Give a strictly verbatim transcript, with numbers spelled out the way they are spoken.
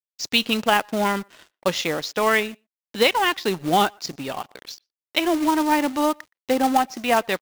speaking platform or share a story, they don't actually want to be authors. They don't want to write a book. They don't want to be out there